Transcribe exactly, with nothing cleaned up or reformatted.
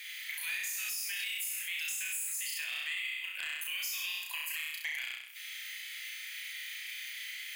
Resistance-Milizen widersetzten sich der Armee und ein größerer Konflikt begann.